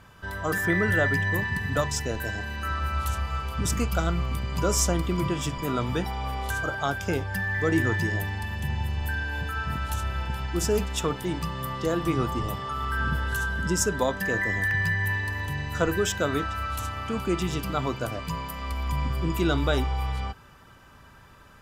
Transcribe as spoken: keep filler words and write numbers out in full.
और female rabbit को dogs कहते हैं। उसके कान दस सेंटीमीटर जितने लंबे और आंखें बड़ी होती हैं। उसे एक छोटी टेल भी होती है जिसे बॉब कहते हैं। खरगोश का वेट टू केजी जितना होता है। उनकी लंबाई